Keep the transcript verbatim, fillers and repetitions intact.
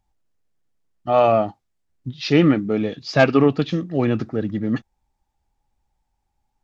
Aa, şey mi böyle Serdar Ortaç'ın oynadıkları gibi mi?